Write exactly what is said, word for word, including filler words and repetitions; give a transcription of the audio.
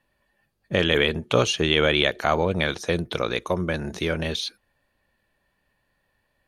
El evento se llevaría a cabo en el Centro de Convenciones